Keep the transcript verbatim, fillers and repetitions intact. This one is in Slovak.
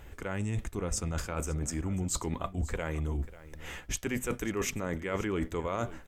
krajine, ktorá sa nachádza medzi Rumunskom a Ukrajinou. štyridsaťtriročná Gavrileitová